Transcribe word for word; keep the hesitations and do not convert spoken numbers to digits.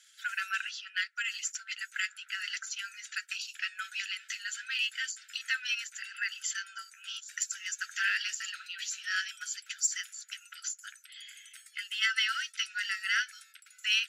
Programa Regional para el Estudio y la Práctica de la Acción Estratégica No Violenta en las Américas, y también estoy realizando mis estudios doctorales en la Universidad de Massachusetts en Boston. El día de hoy tengo el agrado de